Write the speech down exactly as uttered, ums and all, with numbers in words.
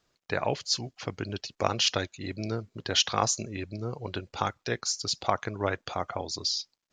Der Aufzug verbindet die Bahnsteigebene mit der Straßenebene und den Parkdecks des Park-and-Ride-Parkhauses.